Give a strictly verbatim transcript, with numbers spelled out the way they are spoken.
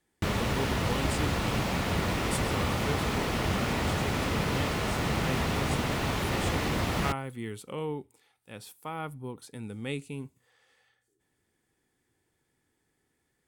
Five years old. That's five books in the making.